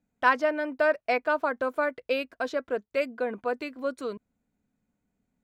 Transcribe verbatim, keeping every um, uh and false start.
ताज्या नंतर एका फाटोफाट एक अशे प्रत्येक गणपतीक वचून